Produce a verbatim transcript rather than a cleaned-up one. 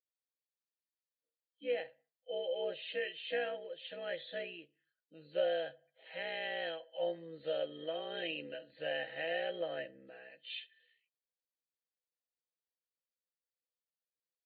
Yeah, or, or sh- shall shall I say the hair on the line, the hairline match?